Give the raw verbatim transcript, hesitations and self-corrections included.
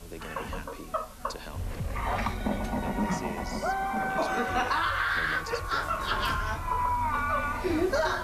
They're going to be happy to help. This is